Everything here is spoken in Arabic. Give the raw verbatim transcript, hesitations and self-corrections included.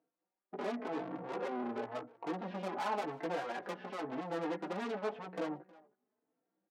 كنت شاشة أعلى من كده، يعني كان شاشة جديد ده اللي ده ما ينفعش في الكلام ده.